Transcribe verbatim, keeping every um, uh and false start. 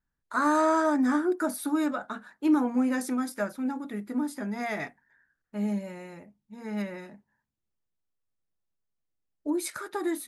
ああ、なんかそういえば、あ、今思い出しました。そんなこと言ってましたね。ええ、ええ。美味しかったです